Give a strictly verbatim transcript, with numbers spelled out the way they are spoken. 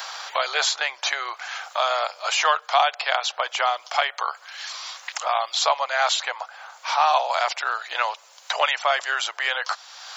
by listening to uh, a short podcast by John Piper. Um, someone asked him how, after, you know, twenty-five years of being a